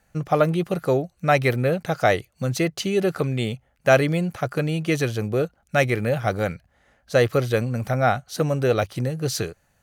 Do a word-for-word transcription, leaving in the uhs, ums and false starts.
फालांगिफोरखौ नागिरनो थाखाय मोनसे थि रोखोमनि दारिमिन थाखोनि गेजेरजोंबो नागिरनो हागोन, जायफोरजों नोंथाङा सोमोन्दो लाखिनो गोसो।